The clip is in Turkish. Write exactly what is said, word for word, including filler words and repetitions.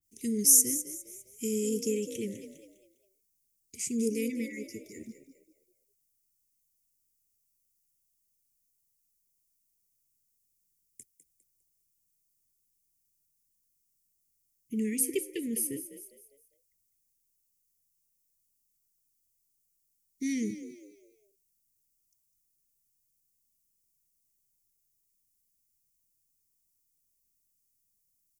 duyması e, gerekli mi? Düşüncelerini merak ediyorum. Üniversite diploması. Hmm.